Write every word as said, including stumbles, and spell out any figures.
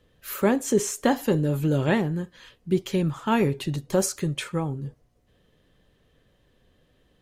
Francis Stephen of Lorraine became heir to the Tuscan throne.